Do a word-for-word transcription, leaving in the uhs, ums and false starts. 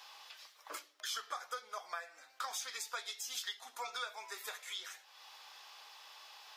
Je pardonne Norman. Quand je fais des spaghettis, je les coupe en deux avant de les faire cuire.